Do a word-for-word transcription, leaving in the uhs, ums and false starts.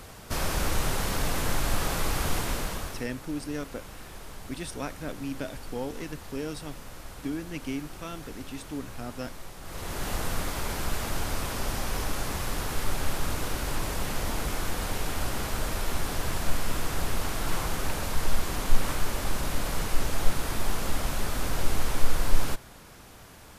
tempo's there, but we just lack that wee bit of quality. The players are doing the game plan, but they just don't have that